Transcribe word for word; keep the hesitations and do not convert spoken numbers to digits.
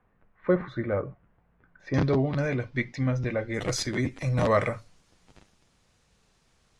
Fue fusilado, siendo una de las víctimas de la Guerra Civil en Navarra.